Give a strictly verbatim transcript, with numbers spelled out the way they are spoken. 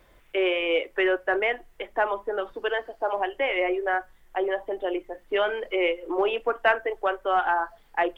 eh, pero también estamos siendo súper honestos, estamos al debe. Hay una hay una centralización eh, muy importante en cuanto a, a